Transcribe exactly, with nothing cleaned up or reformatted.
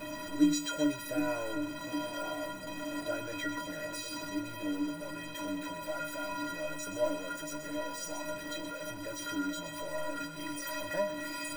at least twenty thou um, diametric clearance, maybe even a little bit more, maybe twenty, twenty-five thousand. You know, it's the more I work, it's a bit of a slog into, but I think that's pretty reasonable for our needs. Okay?